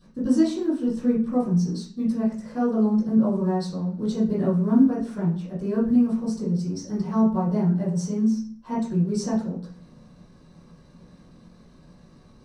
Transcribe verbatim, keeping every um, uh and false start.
The position of the three provinces, Utrecht, Gelderland and Overijssel, which had been overrun by the French at the opening of hostilities and held by them ever since, had to be resettled.